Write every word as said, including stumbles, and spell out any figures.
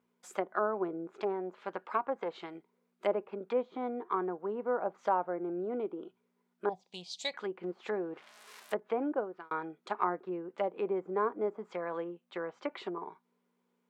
that Irwin stands for the proposition that a condition on a waiver of sovereign immunity must be strictly construed, but then goes on to argue that it is not necessarily jurisdictional.